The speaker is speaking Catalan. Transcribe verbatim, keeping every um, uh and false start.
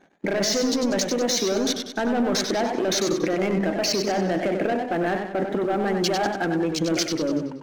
Recents investigacions han demostrat la sorprenent capacitat d'aquest ratpenat per trobar menjar enmig del soroll.